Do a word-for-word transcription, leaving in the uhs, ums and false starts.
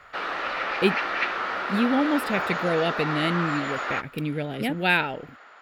It you almost have to grow up, and then you look back and you realize, Yep. "Wow."